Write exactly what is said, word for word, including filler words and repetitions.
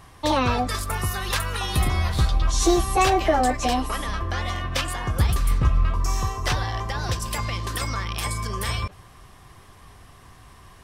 Ew. She's so gorgeous.